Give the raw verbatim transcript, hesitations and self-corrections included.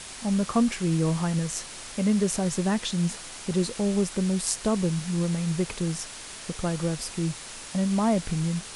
On the contrary, Your Highness, in indecisive actions, it is always the most stubborn who remain victors, replied Raevsky, and in my opinion,